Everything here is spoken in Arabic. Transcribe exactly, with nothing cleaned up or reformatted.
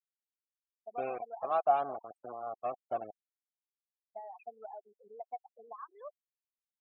سمعت عنه بس ما اتفرجتش عليه. لا حلو قوي اللي كانت اللي عامله